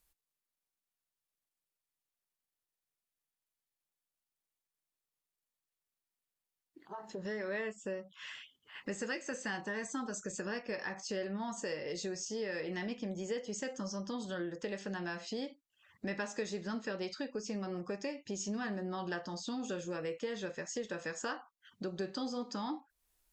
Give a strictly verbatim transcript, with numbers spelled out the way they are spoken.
Ah, purée, ouais, c'est. Mais c'est vrai que ça c'est intéressant parce que c'est vrai qu'actuellement, c'est, j'ai aussi euh, une amie qui me disait, tu sais, de temps en temps, je donne le téléphone à ma fille, mais parce que j'ai besoin de faire des trucs aussi de moi de mon côté. Puis sinon, elle me demande l'attention, je dois jouer avec elle, je dois faire ci, je dois faire ça. Donc de temps en temps.